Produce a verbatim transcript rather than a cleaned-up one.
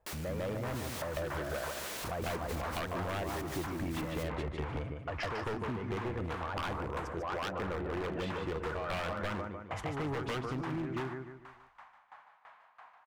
Mayhem is everywhere. Like my parking lot at the Kids P C Championship game. A trophy bigger than five wheels was blocking the rear windshield of the car in front of me. As they reversed into you,